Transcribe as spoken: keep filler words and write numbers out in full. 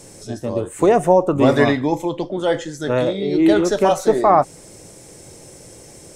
Entendeu? Foi a volta do Ivan. O Wander ligou e falou, tô com os artistas aqui, é, eu quero que você faço faça que você faça.